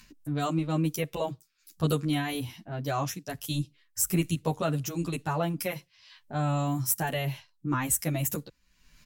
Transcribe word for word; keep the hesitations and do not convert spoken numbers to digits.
veľmi, veľmi teplo. Podobne aj ďalší taký skrytý poklad v džungli Palenque, staré majské mesto,